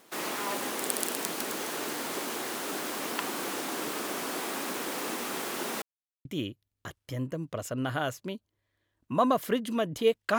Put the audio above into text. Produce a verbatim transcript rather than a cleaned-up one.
इति अत्यन्तं प्रसन्नः अस्मि। मम ऴ्रिज् मध्ये काफ़ी अस्ति।